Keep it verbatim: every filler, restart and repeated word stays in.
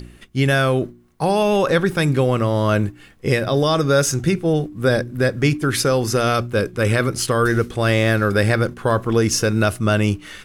you know, all everything going on, and a lot of us and people that, that beat themselves up that they haven't started a plan or they haven't properly set enough money